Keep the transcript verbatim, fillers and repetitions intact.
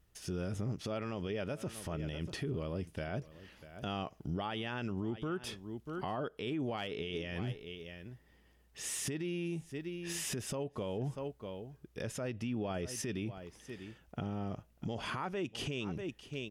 So that's so I don't know, but yeah, that's a fun name too. I like that. Uh, Ryan Rupert, R A Y A N. City, City, Sissoko, Sissoko, S I D Y, City. Uh, Mojave King,